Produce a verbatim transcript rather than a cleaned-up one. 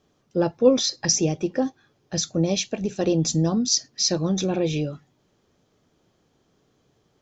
La pols asiàtica es coneix per diferents noms segons la regió.